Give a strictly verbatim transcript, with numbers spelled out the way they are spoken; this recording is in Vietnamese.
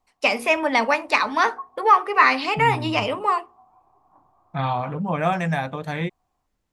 chặn xe mình là quan trọng á, đúng không? Cái bài hát Ừ. đó là như vậy đúng không? Ờ, đúng rồi đó, nên là tôi thấy